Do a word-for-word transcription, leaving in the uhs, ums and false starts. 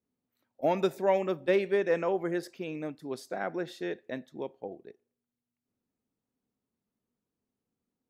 on the throne of David and over his kingdom, to establish it and to uphold it